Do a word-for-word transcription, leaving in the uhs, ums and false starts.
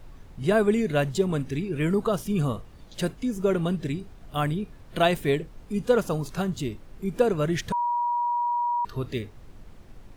यावेळी राज्यमंत्री रेणुका सिंह, छत्तीसगड मंत्री आणि ट्रायफेड इतर संस्थांचे इतर वरिष्ठ होते.